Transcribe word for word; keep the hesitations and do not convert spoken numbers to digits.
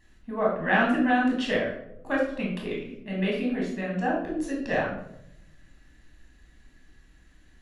He walked round and round the chair, questioning Katy, and making her stand up and sit down.